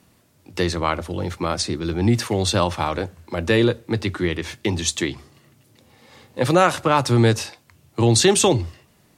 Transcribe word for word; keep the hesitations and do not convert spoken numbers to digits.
Deze waardevolle informatie willen we niet voor onszelf houden, maar delen met de creative industry. En vandaag praten we met Ron Simpson.